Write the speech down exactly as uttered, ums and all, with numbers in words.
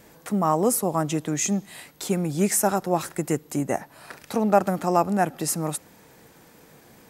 Тымалы соған жету үшін кемі екі сағат уақыт кетеді дейді. Тұрғындардың талабын әріптесім